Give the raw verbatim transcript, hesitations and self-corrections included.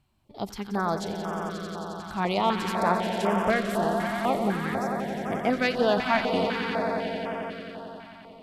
of Technology. Cardiologist Doctor Jim Burke says heart rhythms, an irregular heartbeat